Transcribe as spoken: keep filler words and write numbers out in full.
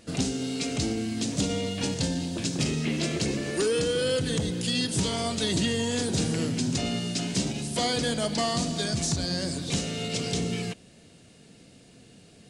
Well, he keeps on the hill, fighting among themselves.